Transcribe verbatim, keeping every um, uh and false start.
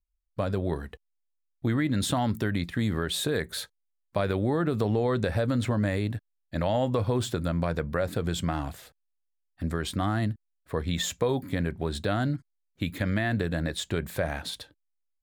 by the Word. We read in Psalm thirty-three, verse six, "By the word of the Lord the heavens were made, and all the host of them by the breath of his mouth." And verse nine, "For he spoke, and it was done. He commanded, and it stood fast."